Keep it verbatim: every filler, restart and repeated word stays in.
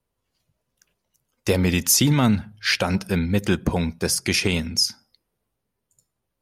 Der Medizinmann stand im Mittelpunkt des Geschehens.